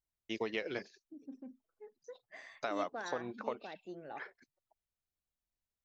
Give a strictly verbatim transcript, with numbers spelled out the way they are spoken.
ดีกว่าเยอะเลยแต่แบบดีกว่าคนคน ดีกว่าจริงเหรอ